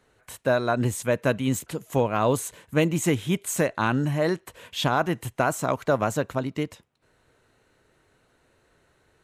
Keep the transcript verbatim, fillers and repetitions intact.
Der Landeswetterdienst voraus. Wenn diese Hitze anhält, schadet das auch der Wasserqualität?